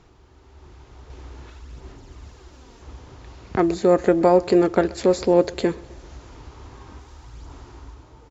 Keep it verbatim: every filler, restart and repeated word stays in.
обзор рыбалки на кольцо с лодки